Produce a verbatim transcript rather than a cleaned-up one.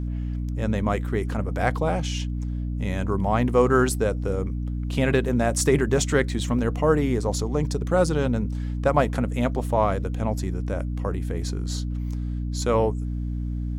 and they might create kind of a backlash and remind voters that the candidate in that state or district who's from their party is also linked to the president, and that might kind of amplify the penalty that that party faces. So